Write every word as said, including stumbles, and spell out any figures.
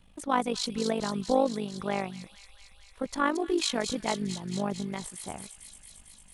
That's why they should be laid on boldly and glaringly, for time will be sure to deaden them more than necessary.